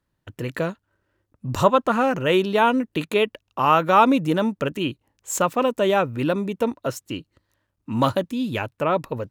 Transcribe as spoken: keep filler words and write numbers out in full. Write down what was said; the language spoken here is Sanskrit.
अत्रिक, भवतः रैल्यान टिकेट् आगामिदिनं प्रति सफलतया विलम्बितम् अस्ति, महती यात्रा भवति।